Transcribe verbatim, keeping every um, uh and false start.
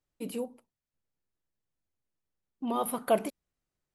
يوتيوب. ما فكرتش